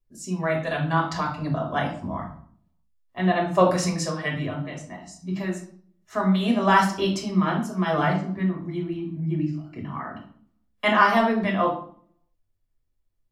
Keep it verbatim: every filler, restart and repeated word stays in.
seem right that I'm not talking about life more and that I'm focusing so heavy on business. Because for me, the last eighteen months of my life have been really, really fucking hard. And I haven't been open.